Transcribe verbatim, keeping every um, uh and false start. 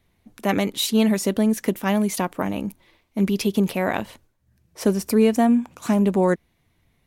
That meant she and her siblings could finally stop running and be taken care of. So the three of them climbed aboard.